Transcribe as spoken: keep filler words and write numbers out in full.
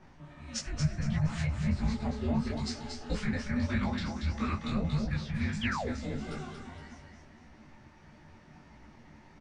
Oferecendo melhores para todos os